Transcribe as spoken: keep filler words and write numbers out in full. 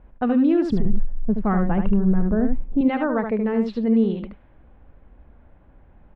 Of amusement, as far as I can remember, he never recognized the need.